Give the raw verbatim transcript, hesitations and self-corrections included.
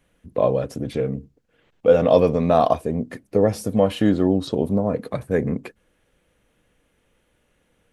that I wear to the gym. But then other than that, I think the rest of my shoes are all sort of Nike, I think.